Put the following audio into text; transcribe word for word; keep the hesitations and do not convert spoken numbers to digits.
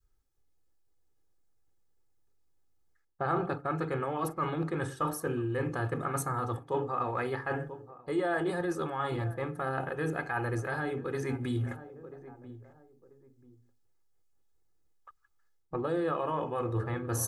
فهمتك فهمتك ان هو اصلا ممكن الشخص اللي انت هتبقى مثلا هتخطبها او اي حد، هي ليها رزق معين، فاهم؟ فرزقك على رزقها يبقى رزق كبير. والله هي اراء برضه، فاهم؟ بس